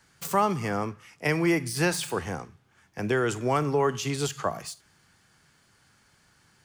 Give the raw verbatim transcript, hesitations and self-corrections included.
from him, and we exist for him. And there is one Lord Jesus Christ.